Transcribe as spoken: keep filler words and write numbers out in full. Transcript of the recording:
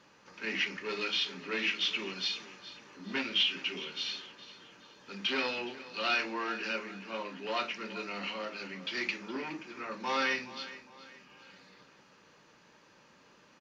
patient with us and gracious to us, minister to us, until thy word, having found lodgment in our heart, having taken root in our minds,